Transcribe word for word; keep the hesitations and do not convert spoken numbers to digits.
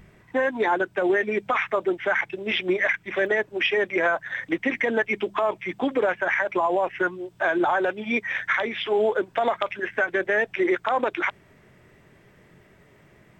الثانية على التوالي تحتضن ساحة النجمي احتفالات مشابهة لتلك التي تقام في كبرى ساحات العواصم العالمية، حيث انطلقت الاستعدادات لإقامة الحفل